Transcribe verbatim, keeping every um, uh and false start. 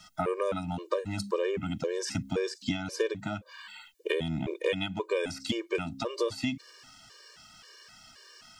a una de las montañas por ahí, porque también se puede esquiar cerca en, en época de esquí, pero tanto así